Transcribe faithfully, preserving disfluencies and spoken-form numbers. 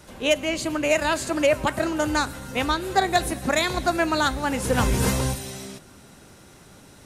ఏ దేశం నుండి, ఏ రాష్ట్రం నుండి, ఏ పట్టణం నుండి ఉన్నా మేమందరం కలిసి ప్రేమతో మిమ్మల్ని ఆహ్వానిస్తున్నాం.